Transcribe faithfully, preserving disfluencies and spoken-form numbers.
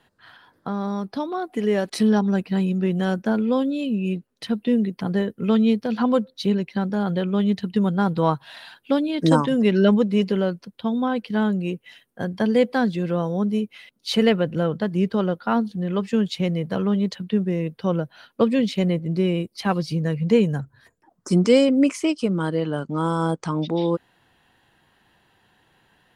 어 토마틸이야 질람라기나 임베나다 로니 탑둥기 단데 로니 다 한번 질이긴한다 안데 로니 탑둥만 나도 로니 No. 탑둥기 람부디들 통마 기랑기 다 렙단 주로 온디 첼레버들 다 디톨라 칸스니 롭준 체네 다 로니 탑둥비 톨라 롭준 체네 딘데 차버지나 근데 있나 진데 믹스에게 말해라 nga 당보